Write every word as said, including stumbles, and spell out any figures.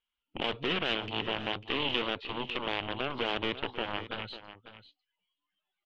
ماده رنگی و ماده ژلاتینی که معمولا ذره تخم مرغ است.